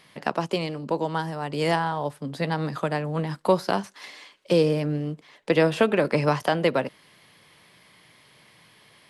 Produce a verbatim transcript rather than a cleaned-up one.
capaz tienen un poco más de variedad o funcionan mejor algunas cosas, em, pero yo creo que es bastante parecido.